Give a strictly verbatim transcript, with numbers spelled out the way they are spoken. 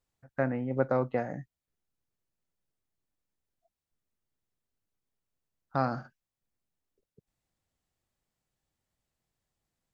पता नहीं है, बताओ क्या है। हाँ।